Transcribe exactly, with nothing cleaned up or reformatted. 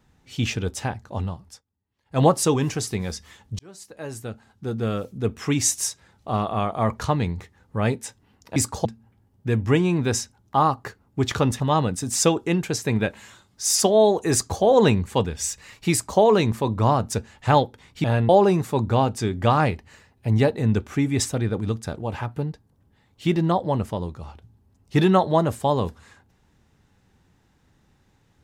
he should attack or not. And what's so interesting is, just as the the the, the priests uh, are, are coming, right? He's called, they're bringing this ark which contains commandments. It's so interesting that Saul is calling for this. He's calling for God to help. He's calling for God to guide. And yet in the previous study that we looked at, what happened? He did not want to follow God. He did not want to follow